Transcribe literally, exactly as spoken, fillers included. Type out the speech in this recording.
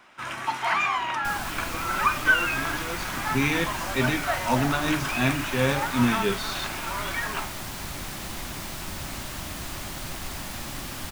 Create, edit, organize, and share images.